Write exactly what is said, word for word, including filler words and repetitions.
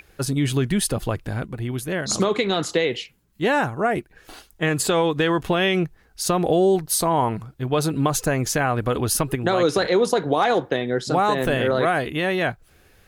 Doesn't usually do stuff like that, but he was there. Smoking was, on stage. Yeah, right. And so they were playing some old song. It wasn't Mustang Sally, but it was something no, like No, it was like it was like Wild Thing or something. Wild Thing, like, right. Yeah, yeah.